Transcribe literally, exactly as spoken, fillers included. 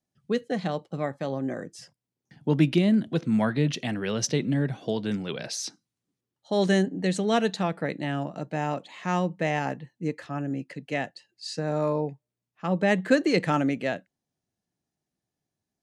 with the help of our fellow nerds. We'll begin with mortgage and real estate nerd Holden Lewis. Holden, there's a lot of talk right now about how bad the economy could get. So how bad could the economy get?